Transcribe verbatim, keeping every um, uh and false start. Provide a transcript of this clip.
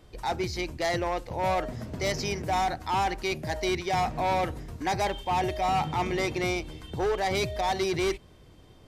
अभिषेक गहलोत और तहसीलदार आर के खतेरिया और नगर पालिका अमले ने हो रहे काली रेत